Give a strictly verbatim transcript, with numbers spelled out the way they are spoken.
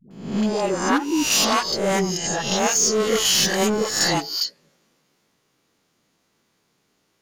In der gesamten Stadt werden die Verkehrswege streng getrennt.